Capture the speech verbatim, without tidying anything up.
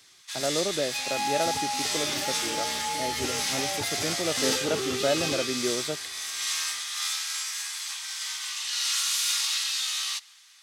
Alla loro destra vi era la più piccola di statura, esile, ma allo stesso tempo la creatura più bella e meravigliosa